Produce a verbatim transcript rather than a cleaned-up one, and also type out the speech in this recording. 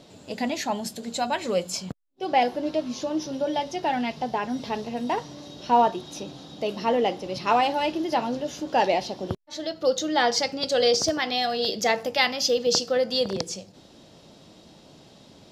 এখানে সমস্ত কিছু আবার রয়েছে। তো ব্যালকনিটা ভীষণ সুন্দর লাগছে, কারণ একটা দারুণ ঠান্ডা ঠান্ডা হাওয়া দিচ্ছে, তাই ভালো লাগছে বেশ। হাওয়ায় হাওয়ায় কিন্তু জামাগুলো শুকাবে আশা করি। আসলে প্রচুর লাল শাক নিয়ে চলে এসছে, মানে ওই যার থেকে আনে সেই বেশি করে দিয়ে দিয়েছে।